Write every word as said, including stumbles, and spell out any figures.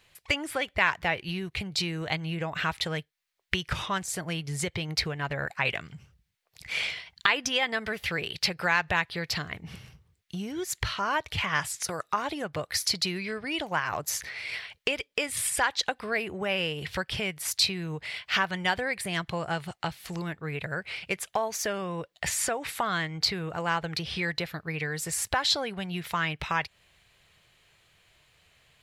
things like that that you can do, and you don't have to like be constantly zipping to another item. Idea number three, to grab back your time. Use podcasts or audiobooks to do your read alouds. It is such a great way for kids to have another example of a fluent reader. It's also so fun to allow them to hear different readers, especially when you find podcasts